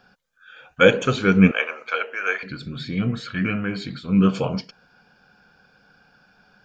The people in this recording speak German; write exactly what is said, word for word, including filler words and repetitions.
Weiters werden in einem Teilbereich des Museums regelmäßig Sonderveranstaltungen